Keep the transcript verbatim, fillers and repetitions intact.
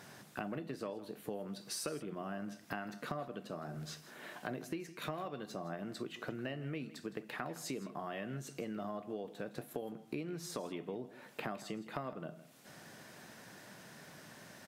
And when it dissolves, it forms sodium ions and carbonate ions. And it's these carbonate ions which can then meet with the calcium ions in the hard water to form insoluble calcium carbonate.